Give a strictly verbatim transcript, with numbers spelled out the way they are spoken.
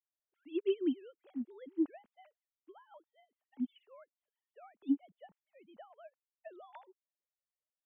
Baby wheels and linen dresses, blouses, and shorts starting at just thirty dollars per long.